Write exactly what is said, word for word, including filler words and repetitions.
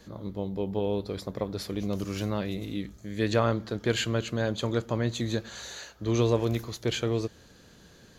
No, bo, bo, bo to jest naprawdę solidna drużyna i, i wiedziałem, ten pierwszy mecz miałem ciągle w pamięci, gdzie dużo zawodników z pierwszego